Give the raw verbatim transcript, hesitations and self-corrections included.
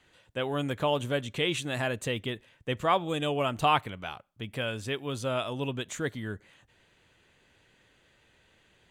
that were in the College of Education that had to take it, they probably know what I'm talking about because it was uh, a little bit trickier.